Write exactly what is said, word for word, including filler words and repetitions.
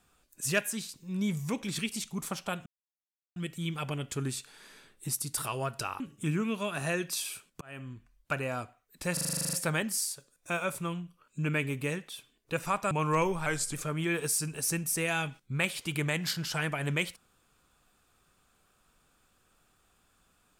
Sie hat sich nie wirklich richtig gut verstanden mit ihm, aber natürlich ist die Trauer da. Ihr Jüngerer erhält beim, bei der Testamentseröffnung eine Menge Geld. Der Vater Monroe heißt die Familie, es sind, es sind sehr mächtige Menschen, scheinbar eine mächtige.